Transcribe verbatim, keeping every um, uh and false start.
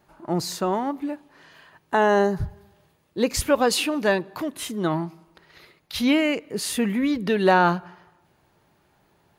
ensemble l'exploration d'un continent qui est celui de la